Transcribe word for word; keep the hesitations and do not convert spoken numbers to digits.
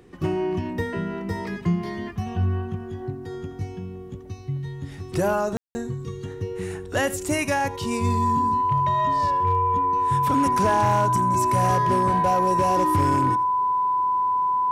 Darling, let's take our cues from the clouds in the sky blowing by without a thing